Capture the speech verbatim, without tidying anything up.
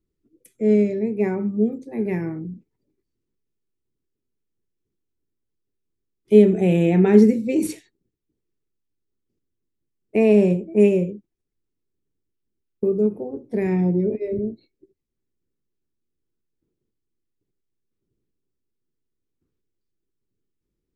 É, legal, muito legal. É, é, é mais difícil. É, é, tudo ao contrário. É.